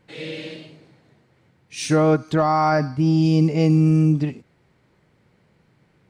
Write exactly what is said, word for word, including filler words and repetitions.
श्रोत्रादीन Indra